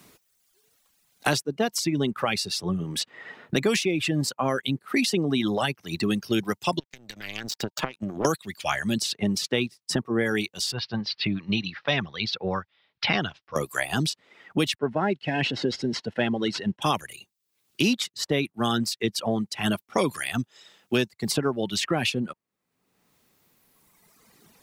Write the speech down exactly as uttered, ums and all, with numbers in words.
As the debt ceiling crisis looms, negotiations are increasingly likely to include Republican demands to tighten work requirements in state temporary assistance to needy families, or TANF programs, which provide cash assistance to families in poverty. Each state runs its own TANF program with considerable discretion.